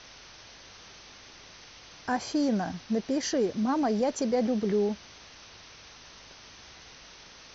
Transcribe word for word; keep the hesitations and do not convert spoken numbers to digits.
афина напиши мама я тебя люблю